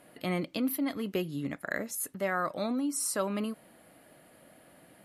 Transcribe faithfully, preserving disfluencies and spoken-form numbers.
In an infinitely big universe, there are only so many